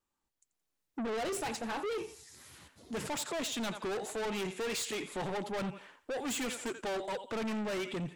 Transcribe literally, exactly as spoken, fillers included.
No worries, thanks for having me. The first question I've got for you, very straightforward one. What was your football upbringing like, and